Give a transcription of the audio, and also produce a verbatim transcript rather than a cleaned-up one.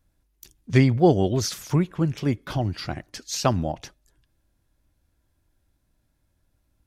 The walls frequently contract somewhat.